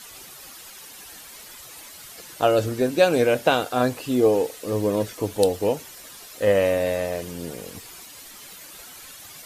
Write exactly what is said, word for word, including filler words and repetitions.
Allora, sul gargano in realtà anch'io lo conosco poco, ehm,